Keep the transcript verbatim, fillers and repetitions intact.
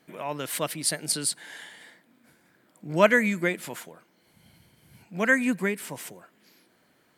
all the fluffy sentences. What are you grateful for? What are you grateful for?